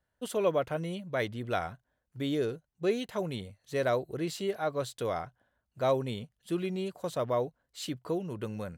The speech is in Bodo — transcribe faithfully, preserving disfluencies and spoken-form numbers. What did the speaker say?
सल'बाथानि बायदिब्ला, बेयो बै थावनि जेराव ऋषि आगस्त्यआ गावनि जुलिनि खसाबाव शिबखौ नुदोंमोन।